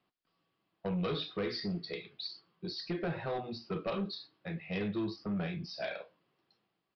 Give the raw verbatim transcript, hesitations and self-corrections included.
On most racing teams, the skipper helms the boat and handles the mainsail.